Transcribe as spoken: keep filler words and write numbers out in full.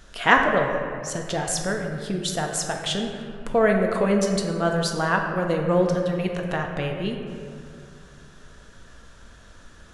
"Capital," said Jasper in huge satisfaction, pouring the coins into the mother's lap where they rolled underneath the fat baby.